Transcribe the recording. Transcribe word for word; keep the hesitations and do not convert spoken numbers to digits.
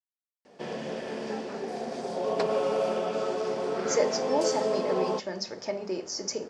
It said schools had made arrangements for candidates to take